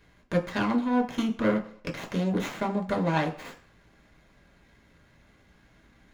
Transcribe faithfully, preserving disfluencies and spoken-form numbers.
The town hall keeper extinguished some of the lights.